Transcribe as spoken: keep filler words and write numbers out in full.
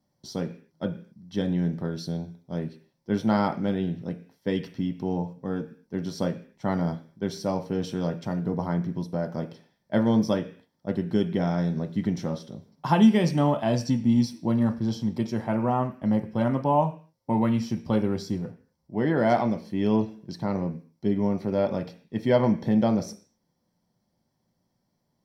just like a genuine person. Like there's not many like fake people where they're just like trying to they're selfish or like trying to go behind people's back. Like everyone's like like a good guy and like you can trust them. How do you guys know as D Bs when you're in a position to get your head around and make a play on the ball or when you should play the receiver? Where you're at on the field is kind of a big one for that. Like if you have them pinned on the